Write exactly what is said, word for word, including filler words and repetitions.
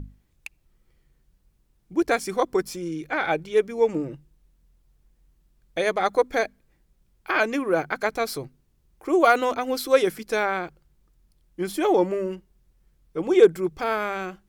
Butasi hɔ poti a adeɛ bi wɔ mu. Ɛyɛ baako pɛ a ne wura akata so. Kuruwa no ahosuo yɛ fitaa. Nsuo wɔ mu. Emu yɛ duru paa.